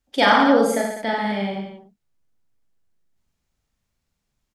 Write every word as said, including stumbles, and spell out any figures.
क्या हो सकता है?